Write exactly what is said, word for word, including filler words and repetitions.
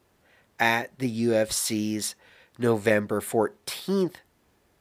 at the U F C's November fourteenth